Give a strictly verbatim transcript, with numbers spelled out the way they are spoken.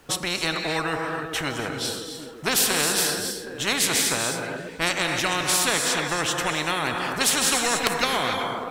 must be in order to this. This is, Jesus said in John six and verse twenty-nine, this is the work of God,